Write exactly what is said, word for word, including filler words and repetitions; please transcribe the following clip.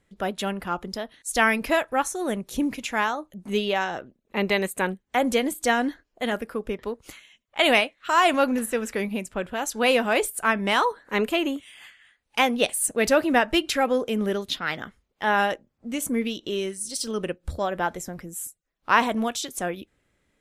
by John Carpenter, starring Kurt Russell and Kim Cattrall, the uh, and Dennis Dunn. And Dennis Dunn and other cool people. Anyway, hi and welcome to the Silver Screen Queens podcast. We're your hosts. I'm Mel. I'm Katie. And yes, we're talking about Big Trouble in Little China. Uh, this movie is just a little bit of plot about this one because I hadn't watched it, so you,